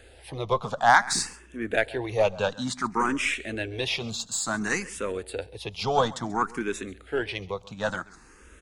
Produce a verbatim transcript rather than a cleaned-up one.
from the book of Acts. Maybe back here we had uh, Easter brunch and then Missions Sunday. So it's a it's a joy to work through this encouraging book together.